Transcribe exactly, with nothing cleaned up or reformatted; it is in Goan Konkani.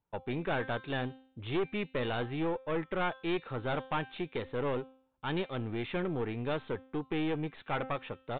शॉपिंग कार्टांतल्यान जेपी पेलाझियो अल्ट्रा एक हजार पांचशी कॅसरोल आनी अन्वेषण मोरिंगा सट्टू पेय मिक्स काडपाक शकता?